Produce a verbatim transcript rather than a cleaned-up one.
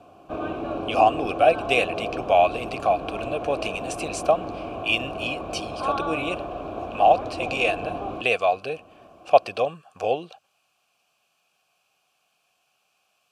Johan Nordberg deler de globale indikatorene på tingenes tilstand inn i ti kategorier: mat, hygiene, levealder, fattigdom, vold,